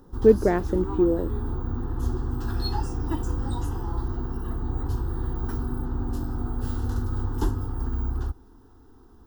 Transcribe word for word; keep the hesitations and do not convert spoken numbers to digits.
Good grass and fuel.